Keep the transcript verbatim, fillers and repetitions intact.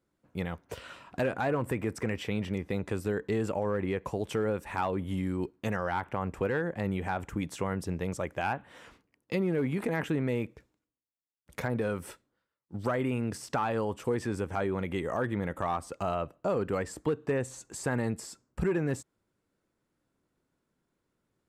you know, I, I don't think it's going to change anything because there is already a culture of how you interact on Twitter, and you have tweet storms and things like that. And, you know, you can actually make kind of writing style choices of how you want to get your argument across of, oh, do I split this sentence, put it in this